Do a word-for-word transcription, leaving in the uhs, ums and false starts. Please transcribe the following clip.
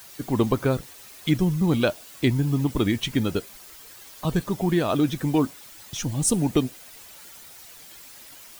കുടുംബക്കാർ ഇതൊന്നുമല്ല എന്നിൽ നിന്നും പ്രതീക്ഷിക്കുന്നത്. അതൊക്കെ കൂടി ആലോചിക്കുമ്പോൾ ശ്വാസം മുട്ടുന്നു.